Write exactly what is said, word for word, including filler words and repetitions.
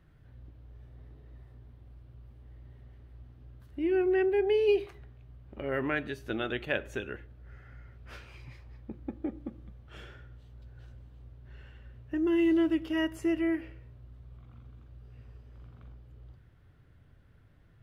You remember me? Or am I just another cat sitter? Am I another cat sitter?